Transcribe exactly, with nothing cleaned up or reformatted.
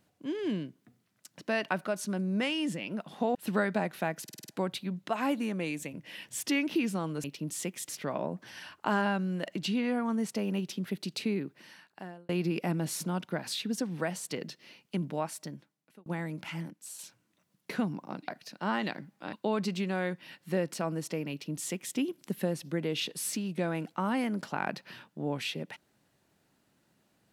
Mm. But I've got some amazing whole throwback facts brought to you by the amazing Stinkies on the eighteen sixty stroll. Um, do you know on this day in eighteen fifty-two, uh, Lady Emma Snodgrass, she was arrested in Boston for wearing pants. Come on, I know. Or did you know that on this day in eighteen sixty, the first British seagoing ironclad warship